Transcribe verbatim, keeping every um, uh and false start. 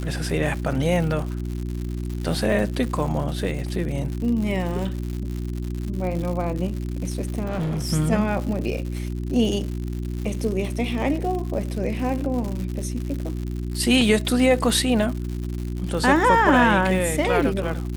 eso se irá expandiendo. Entonces estoy cómodo, sí, estoy bien. Ya. Bueno, vale. Eso está, uh-huh. eso está muy bien. ¿Y estudiaste algo o estudias algo específico? Sí, yo estudié cocina. Entonces ah, fue por ahí que, ¿en serio? Claro, claro.